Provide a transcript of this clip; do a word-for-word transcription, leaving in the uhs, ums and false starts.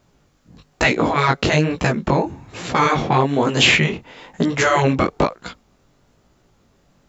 Teck Whye King Temple, Fa Hua Monastery and Jurong Bird Park.